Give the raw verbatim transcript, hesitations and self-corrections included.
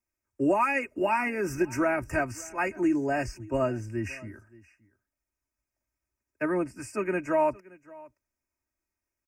Why why does the draft have slightly less buzz this year? Everyone's still going to draw